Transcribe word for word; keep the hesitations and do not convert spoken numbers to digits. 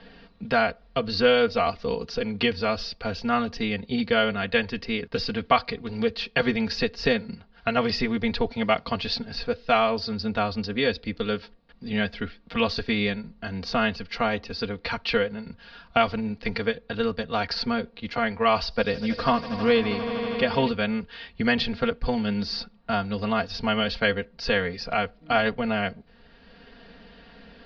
that observes our thoughts and gives us personality and ego and identity, the sort of bucket in which everything sits in. And obviously we've been talking about consciousness for thousands and thousands of years. People have, you know, through philosophy and, and science have tried to sort of capture it. And I often think of it a little bit like smoke. You try and grasp at it and you can't really get hold of it. And you mentioned Philip Pullman's um, Northern Lights. It's my most favorite series. I, I when I